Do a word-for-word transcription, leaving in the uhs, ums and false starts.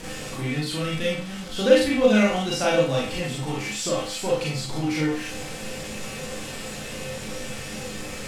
credence to anything. So there's people that are on the side of like, cancel culture sucks, fuck cancel culture.